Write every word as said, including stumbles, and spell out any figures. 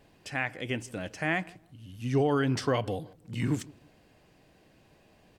attack against an attack, you're in trouble. You've